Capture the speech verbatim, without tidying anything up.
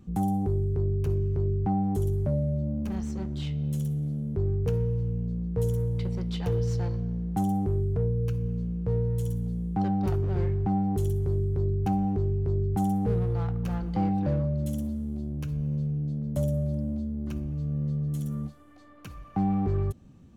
Message to the Jemison, the butler. We will not rendezvous.